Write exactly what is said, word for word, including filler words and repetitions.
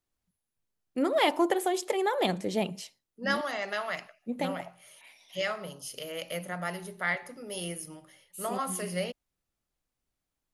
Não é contração de treinamento, gente. Não é, não é, não Entende? é. Realmente, é, é trabalho de parto mesmo. Nossa, Sim. gente.